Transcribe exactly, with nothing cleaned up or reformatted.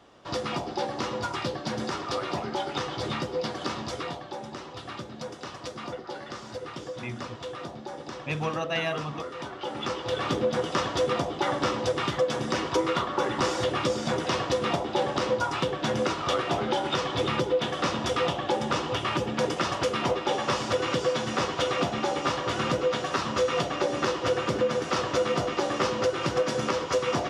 मैं बोल रहा था यार मतलब